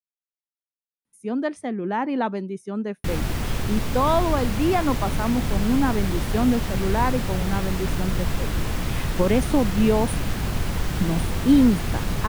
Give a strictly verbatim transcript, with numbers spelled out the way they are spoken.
Del celular y la bendición de Facebook. Y todo el día nos pasamos con una bendición del celular y con una bendición de Facebook. Por eso Dios nos insta